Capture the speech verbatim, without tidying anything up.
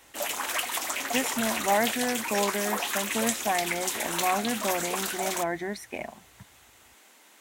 This meant larger, bolder, simpler signage and longer buildings in a larger scale.